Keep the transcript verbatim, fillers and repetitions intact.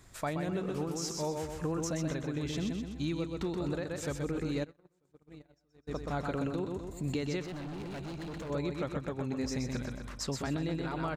Final rules of rules and regulation ಇವತ್ತು ಅಂದರೆ February ಇಪ್ಪತ್ನಾಲ್ಕರಂದು ಗೆಜೆಟ್ನಲ್ಲಿ ಅಧಿಕೃತವಾಗಿ ಪ್ರಕಟಗೊಂಡಿದೆ ಸ್ನೇಹಿತರೆ. ಸೊ ಫೈನಲಿ ಗ್ರಾಮ